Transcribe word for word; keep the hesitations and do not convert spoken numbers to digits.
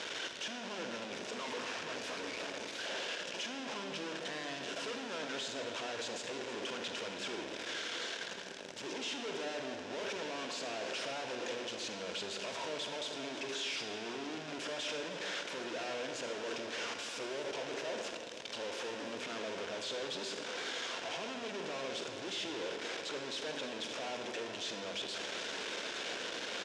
two hundred, let me get the number right in front of me. two hundred thirty-nine nurses have been hired since April of twenty twenty-three. The issue regarding working alongside travel agency nurses, of course, must be extremely frustrating for the R Ns that are working for public health or for the Newfoundland Local Health Services. one hundred million dollars this year is going to be spent on these private agency nurses.